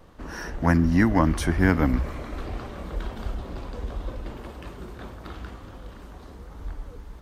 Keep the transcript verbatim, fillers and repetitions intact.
when you want to hear them.